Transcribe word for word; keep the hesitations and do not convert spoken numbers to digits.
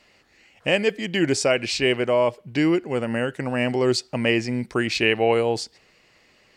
And if you do decide to shave it off, do it with American Rambler's amazing pre-shave oils.